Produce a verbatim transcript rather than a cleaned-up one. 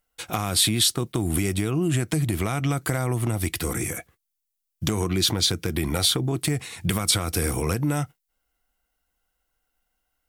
a s jistotou věděl, že tehdy vládla královna Viktorie. Dohodli jsme se tedy na sobotě dvacátého ledna